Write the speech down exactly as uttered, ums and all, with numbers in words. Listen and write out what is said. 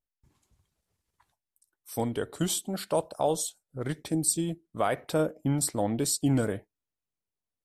Von der Küstenstadt aus ritten sie weiter ins Landesinnere.